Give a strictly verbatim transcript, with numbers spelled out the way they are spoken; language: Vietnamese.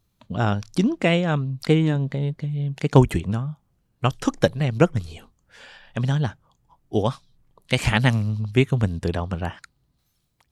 À, chính cái, um, cái, cái, cái, cái câu chuyện đó nó thức tỉnh em rất là nhiều. Em mới nói là ủa, cái khả năng viết của mình từ đâu mà ra?